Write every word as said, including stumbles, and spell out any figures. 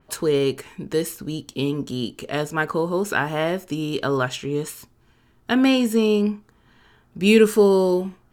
Twig, This Week in Geek. As my co-host, I have the illustrious, amazing, beautiful,